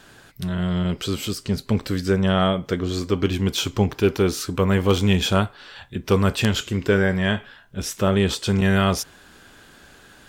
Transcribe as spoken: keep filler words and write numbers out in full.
Przede wszystkim z punktu widzenia tego, że zdobyliśmy trzy punkty, to jest chyba najważniejsze i to na ciężkim terenie. Stal jeszcze nie raz